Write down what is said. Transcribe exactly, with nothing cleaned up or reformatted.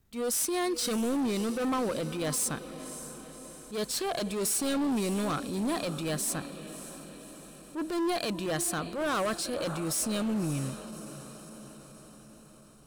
Diosia nchemu mienu bema wo aduasa. Yeche adiosia mu mienu a yenya aduasa. Wobenya aduasa bra a wache adiosia mu mienu.